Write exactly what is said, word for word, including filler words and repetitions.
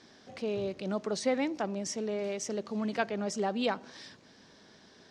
Que, que no proceden, también se, le, se les comunica que no es la vía